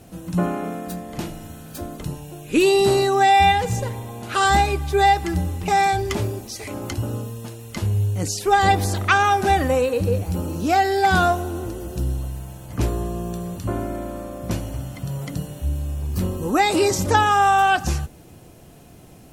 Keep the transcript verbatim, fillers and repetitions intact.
He wears high treble pants and stripes are really yellow. When he starts